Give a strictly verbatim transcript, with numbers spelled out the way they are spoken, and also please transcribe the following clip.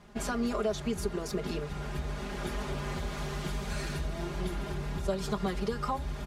Samir, oder spielst du bloß mit ihm? Soll ich noch mal wiederkommen?